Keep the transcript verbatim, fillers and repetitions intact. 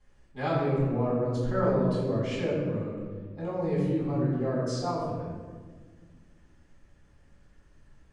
Now the open water runs parallel to our ship road and only a few hundred yards south of it.